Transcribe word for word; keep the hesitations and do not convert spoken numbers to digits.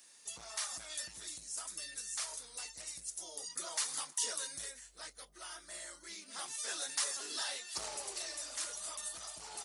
Man, please, I'm in the zone like AIDS full blown. I'm killing it like a blind man reading. I'm feeling it like, oh, yeah.